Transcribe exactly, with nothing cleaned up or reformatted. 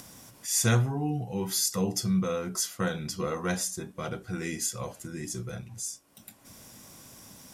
Several of Stoltenberg's friends were arrested by the police after these events.